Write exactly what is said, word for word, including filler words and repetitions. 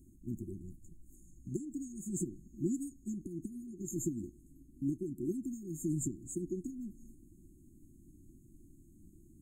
Dentro de la sesión, mira en pantalla lo que sucedió. Me cuento, dentro de la sesión se encontraba